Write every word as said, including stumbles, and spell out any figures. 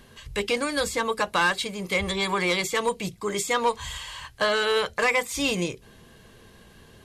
perché noi non siamo capaci di intendere e volere, siamo piccoli, siamo uh, ragazzini.